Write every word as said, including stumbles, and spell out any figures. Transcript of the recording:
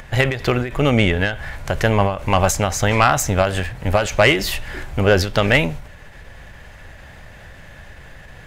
A reabertura da economia, né? Está tendo uma, uma vacinação em massa em vários, em vários países, no Brasil também.